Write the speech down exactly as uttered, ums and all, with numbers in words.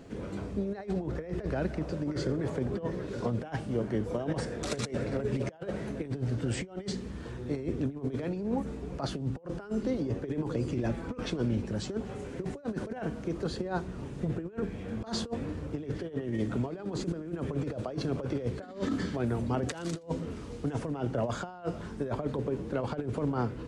Y hay como gustaría destacar que esto tiene que ser un efecto contagio, que podamos replicar en las instituciones eh, el mismo mecanismo, paso importante, y esperemos que, que la próxima administración lo pueda mejorar, que esto sea un primer paso en la historia del bien. Como hablamos siempre de una política de país y una política de Estado, bueno, marcando una forma de trabajar, de trabajar, trabajar en forma